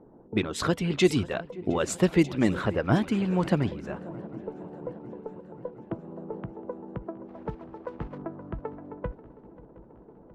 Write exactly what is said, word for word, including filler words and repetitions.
بنسخته الجديدة واستفد من خدماته المتميزة.